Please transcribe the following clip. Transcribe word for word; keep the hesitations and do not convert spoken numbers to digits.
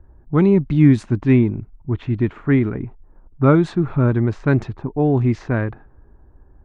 When he abused the Dean, which he did freely, those who heard him assented to all he said.